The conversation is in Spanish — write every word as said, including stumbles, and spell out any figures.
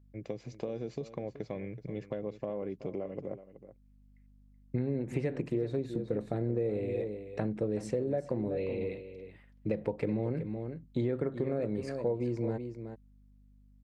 Entonces todos esos como que son mis juegos favoritos, la verdad. Mm, fíjate que yo soy súper fan de tanto de Zelda como de, de Pokémon. Y yo creo que uno de mis hobbies más